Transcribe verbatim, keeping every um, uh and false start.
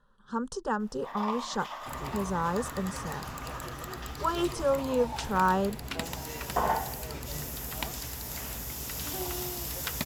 Humpty Dumpty only shut his eyes and said, "Wait till you've tried."